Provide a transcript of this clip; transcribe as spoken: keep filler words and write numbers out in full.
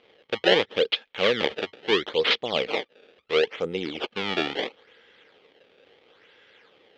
a delicate aromatic fruit or spice brought from the East Indies.